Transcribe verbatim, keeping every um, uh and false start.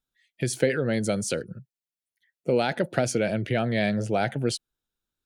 His fate remains uncertain. The lack of precedent and Pyongyang's lack of respect